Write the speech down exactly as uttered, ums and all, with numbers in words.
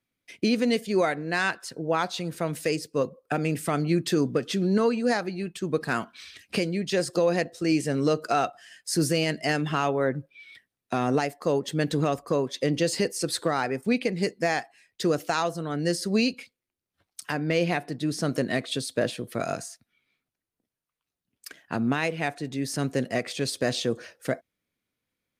Even if you are not watching from Facebook, I mean, from YouTube, but you know you have a YouTube account, can you just go ahead, please, and look up Suzanne M. Howard, uh, life coach, mental health coach, and just hit subscribe. If we can hit that to a thousand on this week, I may have to do something extra special for us. I might have to do something extra special for